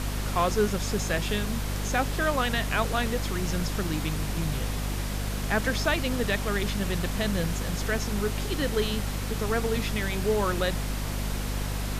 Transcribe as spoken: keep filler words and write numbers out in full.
Causes of secession, South Carolina outlined its reasons for leaving the Union. After citing the Declaration of Independence and stressing repeatedly that the Revolutionary War led